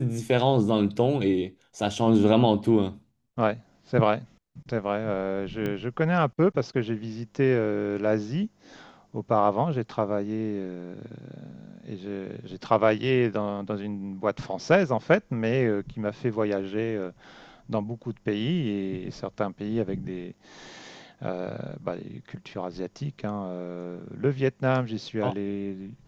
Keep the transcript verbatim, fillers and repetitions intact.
différence dans le ton et ça change vraiment tout, hein. Ouais, c'est vrai. C'est vrai. Euh, je, je connais un peu parce que j'ai visité euh, l'Asie auparavant. J'ai travaillé euh, et j'ai j'ai travaillé dans, dans une boîte française en fait, mais euh, qui m'a fait voyager euh, dans beaucoup de pays et certains pays avec des, euh, bah, des cultures asiatiques, hein. Euh, le Vietnam, j'y suis Ah, allé